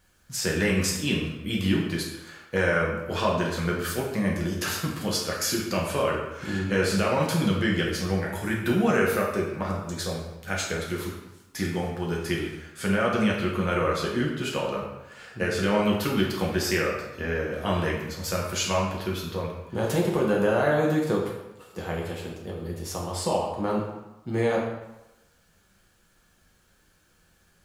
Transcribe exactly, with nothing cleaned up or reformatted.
sig längst in, idiotiskt. Eh, och hade liksom befolkningen inte litat på strax utanför. Mm. Eh, så där var de tvungna att bygga liksom långa korridorer för att det, man liksom, härskare skulle få tillgång både till förnödenheter och kunna röra sig ut ur staden. Mm. Så det var en otroligt komplicerad eh, anläggning som sen försvann på tusentalet. Men jag tänker på det, det där har ju dykt upp, det här är kanske inte, inte samma sak, men med